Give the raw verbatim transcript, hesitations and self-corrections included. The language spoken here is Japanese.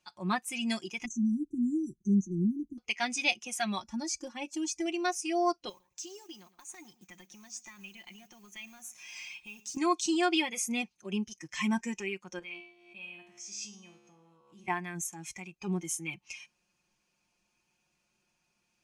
お祭りのいでたちの中に元気な女の子って感じで、今朝も楽しく拝聴しておりますよと、金曜日の朝にいただきましたメールありがとうございます。えー、昨日金曜日はですね、オリンピック開幕ということで、えー、私新陽と飯田アナウンサーふたりともですね、